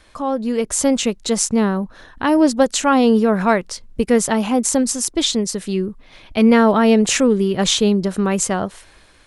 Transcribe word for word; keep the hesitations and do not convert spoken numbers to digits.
called you eccentric just now, I was but trying your heart, because I had some suspicions of you, and now I am truly ashamed of myself.